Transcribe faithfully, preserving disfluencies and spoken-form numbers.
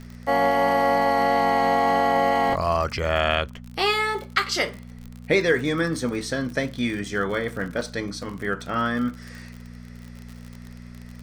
Project. And action. Hey there, humans, and we send thank yous your way for investing some of your time